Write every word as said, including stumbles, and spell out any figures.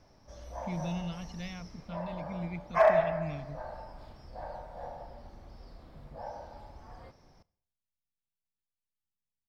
कि दोनों नाच रहे हैं आपके सामने, लेकिन लिरिक्स आपको याद नहीं आ रही।